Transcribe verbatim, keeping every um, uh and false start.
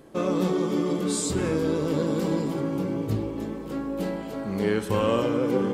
If I